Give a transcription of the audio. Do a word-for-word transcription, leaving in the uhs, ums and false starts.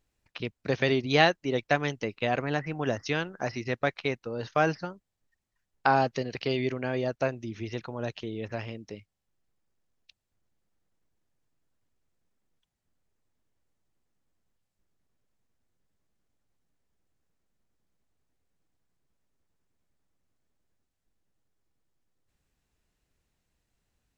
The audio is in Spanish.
Que preferiría directamente quedarme en la simulación, así sepa que todo es falso, a tener que vivir una vida tan difícil como la que vive esa gente.